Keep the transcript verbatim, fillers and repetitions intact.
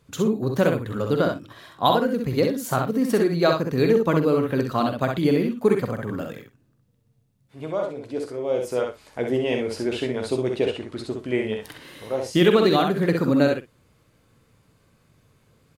உத்தரவிட்டுள்ளதுடன் அவரது பெயர் சர்வதேச ரீதியாக தேடப்படுபவர்களுக்கான பட்டியலில் குறிக்கப்பட்டுள்ளது. இருபது ஆண்டுகளுக்கு முன்னர்